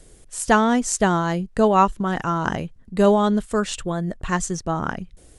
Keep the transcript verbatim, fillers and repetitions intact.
Sty, sty, go off my eye, go on the first one that passes by.